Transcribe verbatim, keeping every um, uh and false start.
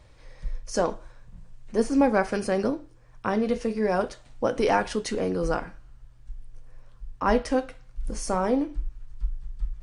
So this is my reference angle. I need to figure out what the actual two angles are. I took the sine